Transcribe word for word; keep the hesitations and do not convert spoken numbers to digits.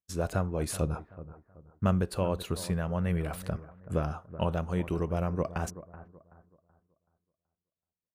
عزتم وایسادم. من به تئاتر و سینما نمی رفتم و آدم‌های دور و برم رو از